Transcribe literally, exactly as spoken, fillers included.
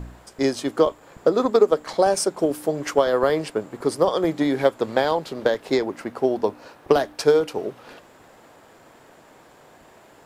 is you've got a little bit of a classical feng shui arrangement, because not only do you have the mountain back here, which we call the black turtle,